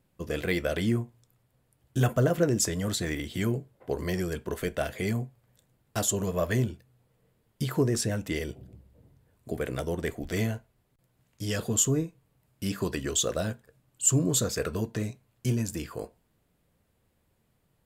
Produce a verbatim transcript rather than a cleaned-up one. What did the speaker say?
del rey Darío, la palabra del Señor se dirigió, por medio del profeta Ageo, a Zorobabel, hijo de Sealtiel, gobernador de Judea, y a Josué, hijo de Josadac, sumo sacerdote, y les dijo: